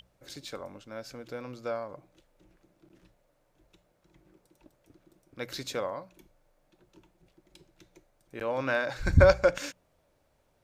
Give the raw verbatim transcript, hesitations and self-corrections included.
Křičela, možná se mi to jenom zdálo. Nekřičela? Jo, ne.